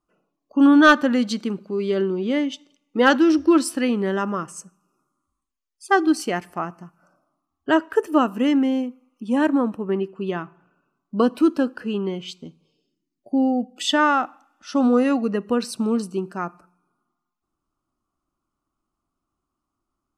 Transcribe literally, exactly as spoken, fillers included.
Cununată legitim cu el nu ești, mi-aduci guri străine la masă. S-a dus iar fata. La câtva vreme iar m-am pomenit cu ea, bătută câinește, cu pșa șomoiogul de păr smulți din cap.